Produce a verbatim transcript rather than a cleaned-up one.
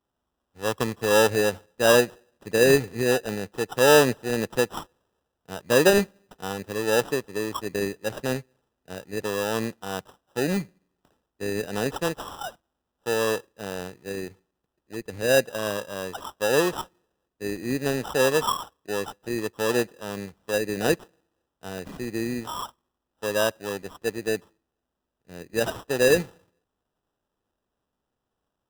Welcome to all who have gathered today here in the sixth hall and here in the sixth uh, building, and hello also to those who will be listening uh, later on at home. The announcements for uh, the week ahead uh, as follows. The evening service was pre-recorded on Friday night. Uh, C Ds for that were distributed uh, yesterday.